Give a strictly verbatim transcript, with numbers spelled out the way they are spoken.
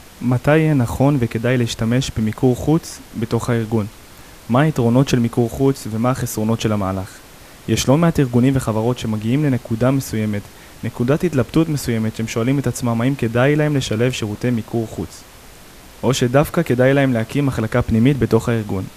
מתי יהיה נכון וכדאי להשתמש במיקור חוץ בתוך הארגון? מה היתרונות של מיקור חוץ ומה החסרונות של המהלך? יש לא מעט ארגונים וחברות שמגיעים לנקודה מסוימת, נקודת התלבטות מסוימת, שהם שואלים את עצמם האם כדאי להם לשלב שירותי מיקור חוץ, או שדווקא כדאי להם להקים מחלקה פנימית בתוך הארגון.